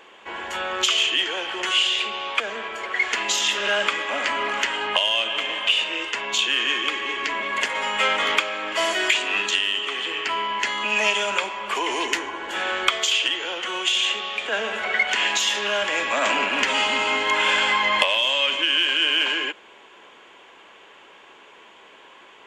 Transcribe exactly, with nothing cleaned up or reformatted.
취하고 싶다 술한 번 아니겠지. 빈지게를 내려놓고 취하고 싶다 술한 번